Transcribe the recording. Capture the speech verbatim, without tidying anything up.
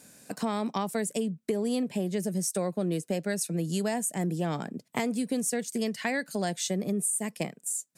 Com offers a billion pages of historical newspapers from the U S and beyond, and you can search the entire collection in seconds.